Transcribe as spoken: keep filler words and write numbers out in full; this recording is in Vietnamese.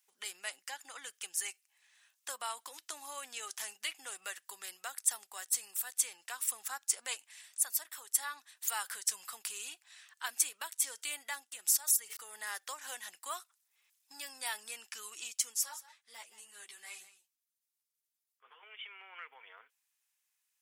đẩy mạnh các nỗ lực kiểm dịch. Tờ báo cũng tung hô nhiều thành tích nổi bật của miền Bắc trong quá trình phát triển các phương pháp chữa bệnh, sản xuất khẩu trang và khử trùng không khí, ám chỉ Bắc Triều Tiên đang kiểm soát dịch corona tốt hơn Hàn Quốc. Nhưng nhà nghiên cứu Lee Chun-sok lại nghi ngờ điều này.